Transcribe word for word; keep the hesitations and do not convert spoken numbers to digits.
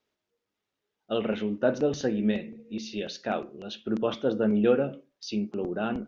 Els resultats del seguiment i, si escau, les propostes de millora s'inclouran